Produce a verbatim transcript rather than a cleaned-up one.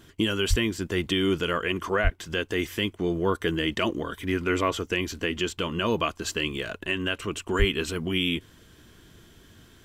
You know, there's things that they do that are incorrect that they think will work and they don't work. And there's also things that they just don't know about this thing yet. And that's what's great is that we